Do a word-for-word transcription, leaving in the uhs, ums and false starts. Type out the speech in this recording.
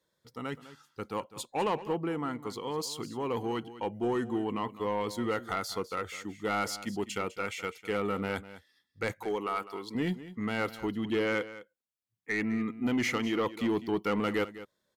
Tehát az alapproblémánk az az, hogy valahogy a bolygónak az üvegházhatású gáz kibocsátását kellene bekorlátozni, mert hogy ugye én nem is annyira Kiotót emleget,